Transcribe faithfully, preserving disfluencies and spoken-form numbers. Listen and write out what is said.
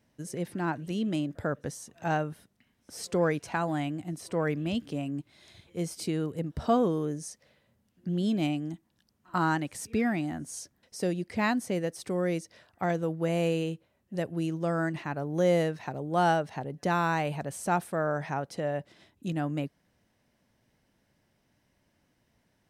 if not the main purpose of storytelling and story making, is to impose meaning on experience. So you can say that stories are the way that we learn how to live, how to love, how to die, how to suffer, how to, you know, make